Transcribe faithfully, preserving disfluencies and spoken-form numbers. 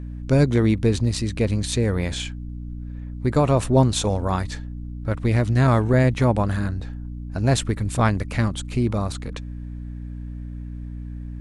Burglary business is getting serious. We got off once all right, but we have now a rare job on hand, unless we can find the Count's key basket.